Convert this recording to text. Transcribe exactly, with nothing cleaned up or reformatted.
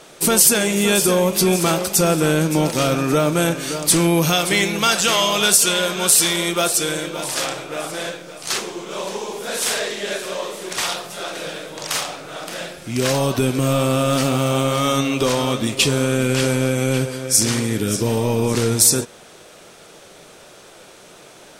سیدا تو مقتل مقرمه، تو همین مجالس مصیبت مقرمه. یاد من دادی که زیر بار ست